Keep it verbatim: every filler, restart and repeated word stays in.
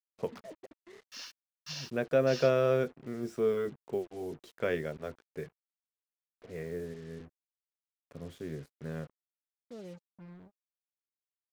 なかなか、うん、そうこう機会がなくて、へえ楽しいですね。そうですね。